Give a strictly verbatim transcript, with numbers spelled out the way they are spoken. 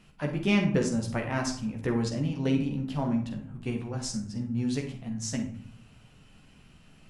I began business by asking if there was any lady in Kelmington who gave lessons in music and singing.